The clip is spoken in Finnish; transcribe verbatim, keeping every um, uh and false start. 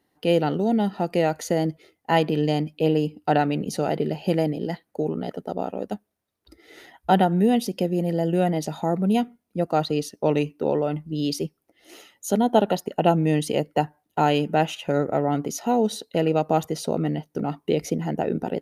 Keilan luona hakeakseen äidilleen eli Adamin isoäidille Helenille kuuluneita tavaroita. Adam myönsi Kevinille lyöneensä Harmonia, joka siis oli tuolloin viisi. Sanatarkasti Adam myönsi, että I bashed her around this house, eli vapaasti suomennettuna pieksin häntä ympäri